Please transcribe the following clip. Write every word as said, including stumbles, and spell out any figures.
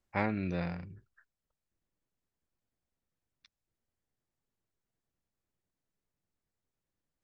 Anda.